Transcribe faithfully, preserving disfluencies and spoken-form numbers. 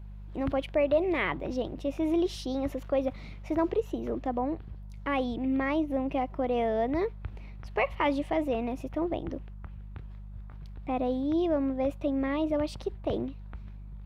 Não pode perder nada, gente. Esses lixinhos, essas coisas, vocês não precisam, tá bom? Aí, mais um que é a coreana. Super fácil de fazer, né? Vocês estão vendo. Pera aí, vamos ver se tem mais. Eu acho que tem.